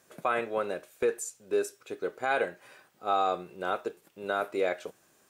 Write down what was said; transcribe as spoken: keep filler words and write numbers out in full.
find one that fits this particular pattern. Um, not the not the actual